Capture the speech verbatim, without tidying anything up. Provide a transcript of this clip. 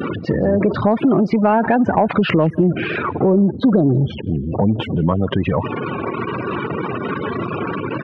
äh, getroffen und sie war ganz aufgeschlossen und zugänglich. Und wir machen natürlich auch